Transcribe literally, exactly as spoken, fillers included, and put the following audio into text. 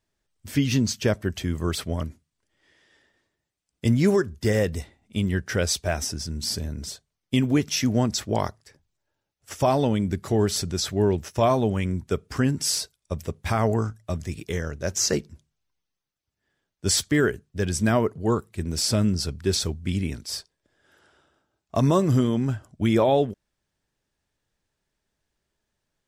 Ephesians chapter two, verse one. And you were dead in your trespasses and sins, in which you once walked, following the course of this world, following the prince of the power of the air. That's Satan. The spirit that is now at work in the sons of disobedience, among whom we all